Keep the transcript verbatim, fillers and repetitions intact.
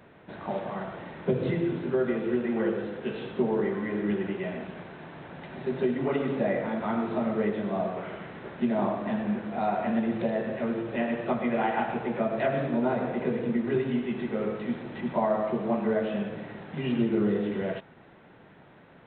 called art. But Seeds of Suburbia is really where this, this story really, really begins. He said, so you, what do you say? I'm, I'm the son of Rage and Love. You know, and uh, and then he said, it was, and it's something that I have to think of every single night because it can be really easy to go too too far to one direction, usually the Rage direction.